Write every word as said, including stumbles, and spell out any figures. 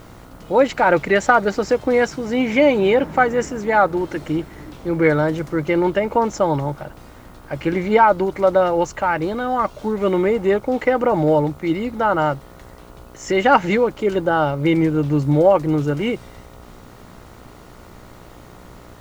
Hoje, cara, eu queria saber se você conhece os engenheiros que fazem esses viadutos aqui em Uberlândia, porque não tem condição não, cara. Aquele viaduto lá da Oscarina é uma curva no meio dele com quebra-mola, um perigo danado. Você já viu aquele da Avenida dos Mognos ali?